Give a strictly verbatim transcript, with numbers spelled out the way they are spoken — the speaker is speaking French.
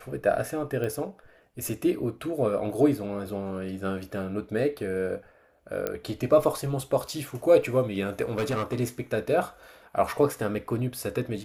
je trouvais ça assez intéressant. Et c'était autour, euh, en gros, ils ont, ils ont, ils ont invité un autre mec euh, euh, qui n'était pas forcément sportif ou quoi, tu vois, mais il y a un, té- on va dire un téléspectateur. Alors je crois que c'était un mec connu, parce que sa tête me dit